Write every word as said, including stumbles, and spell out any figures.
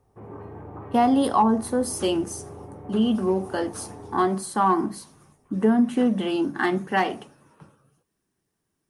Kelly also sings lead vocals on songs "Don't You Dream" and "Pride".